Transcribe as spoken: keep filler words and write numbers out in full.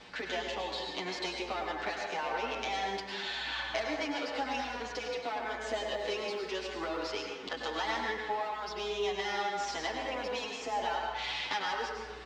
credentialed in the State Department press gallery, and everything that was coming out of the State Department said that things were just rosy, that the land reform was being announced and everything was being set up, and I was